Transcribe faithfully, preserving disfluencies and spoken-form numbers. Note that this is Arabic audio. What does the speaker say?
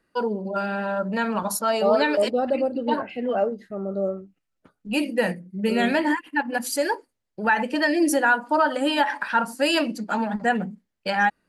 وبنعمل عصاير اه ونعمل الموضوع ده الحاجات برضو بيبقى كلها حلو قوي في رمضان. جدا، مم. بنعملها احنا بنفسنا. وبعد كده ننزل على القرى اللي هي حرفيا بتبقى معدمة يعني.